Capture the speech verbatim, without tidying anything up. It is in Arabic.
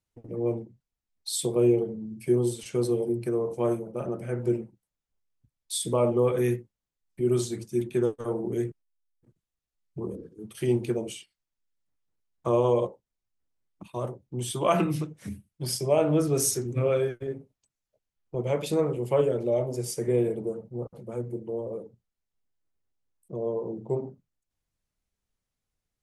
اللي هو الصغير اللي فيه رز شوية صغيرين كده ورفيع. لا أنا بحب الصباع اللي هو إيه، فيه رز كتير كده وإيه، وتخين كده مش. آه، حر مش صباع الم- مش صباع الموز، بس اللي هو إيه، ما بحبش أنا الرفيع اللي عامل زي السجاير ده. لا بحب اللي هو آه يكون.